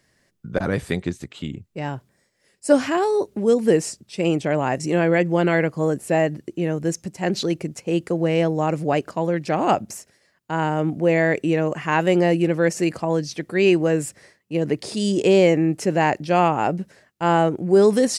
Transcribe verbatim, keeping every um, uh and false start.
that I think is the key. Yeah. So how will this change our lives? You know, I read one article that said, you know, this potentially could take away a lot of white collar jobs um, where, you know, having a university college degree was, you know, the key in to that job. Um, will this